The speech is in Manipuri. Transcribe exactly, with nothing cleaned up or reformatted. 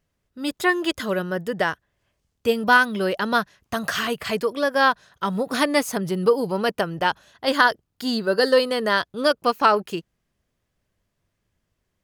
ꯃꯤꯇ꯭ꯔꯪꯒꯤ ꯊꯧꯔꯝ ꯑꯗꯨꯗ ꯇꯦꯡꯕꯥꯡꯂꯣꯏ ꯑꯃ ꯇꯪꯈꯥꯏ ꯈꯥꯏꯗꯣꯛꯂꯒ ꯑꯃꯨꯛ ꯍꯟꯅ ꯁꯝꯖꯤꯟꯕ ꯎꯕ ꯃꯇꯝꯗ ꯑꯩꯍꯥꯛ ꯀꯤꯕꯒ ꯂꯣꯏꯅꯅ ꯉꯛꯄ ꯐꯥꯎꯈꯤ ꯫